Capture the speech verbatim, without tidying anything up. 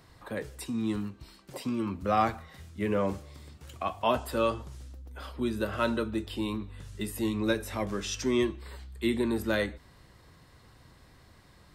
cut team, team black, you know, uh, Otta, who is the hand of the king, is saying, let's have restraint. Aegon is like,